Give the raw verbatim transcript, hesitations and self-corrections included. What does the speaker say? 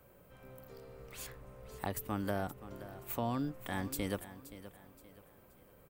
expand the font and change the